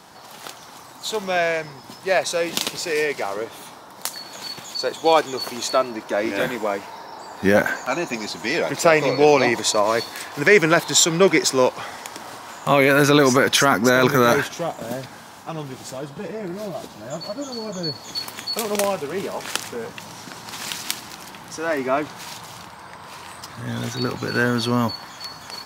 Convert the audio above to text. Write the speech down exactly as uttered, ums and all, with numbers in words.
Some, um, yeah, so you can see here, Gareth. So it's wide enough for your standard gauge yeah. anyway. Yeah. I didn't think this would be here. Retaining wall either side. And they've even left us some nuggets, look. Oh yeah, there's a little bit of track there, look at that. There's track there. And on the other side, there's a bit here and all actually. I, I don't know why they're, I don't know why they're here, but... So there you go. Yeah, there's a little bit there as well.